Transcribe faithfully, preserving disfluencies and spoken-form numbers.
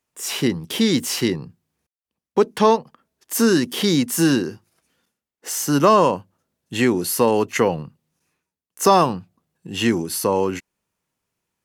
请气请，不通自气自，思路有所中，藏有所